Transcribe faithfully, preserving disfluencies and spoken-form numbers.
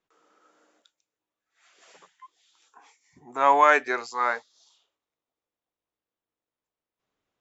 давай дерзай